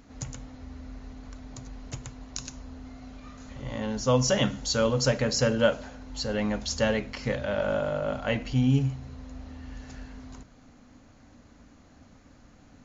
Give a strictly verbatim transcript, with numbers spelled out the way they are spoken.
And it's all the same. So it looks like I've set it up. Setting up static uh, I P.